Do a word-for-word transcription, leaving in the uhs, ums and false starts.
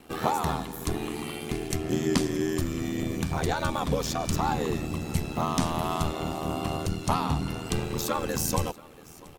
Ha! Ayana Mabosha Tai. Ah! Ah! Show me the son of